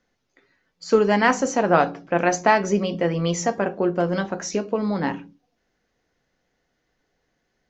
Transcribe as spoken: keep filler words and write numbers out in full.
S'ordenà sacerdot, però restà eximit de dir missa per culpa d'una afecció pulmonar.